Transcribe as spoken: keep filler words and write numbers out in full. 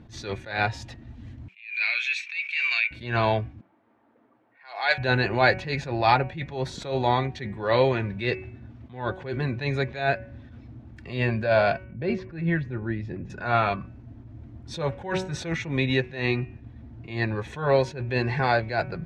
so fast. And I was just thinking, like, you know, how I've done it and why it takes a lot of people so long to grow and get more equipment and things like that. And uh, basically, here's the reasons. Um, so, of course, the social media thing and referrals have been how I've got the